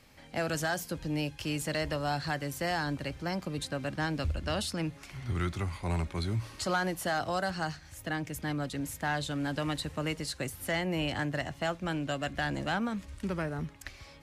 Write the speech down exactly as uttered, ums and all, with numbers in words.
Eurozastupnik iz redova ha de zea Andrej Plenković, dobar dan, dobrodošli. Dobro jutro, hvala na pozivu. Članica Oraha, stranke s najmlađim stažom na domaćoj političkoj sceni, Andreja Feldman, dobar dan i vama. Dobar dan.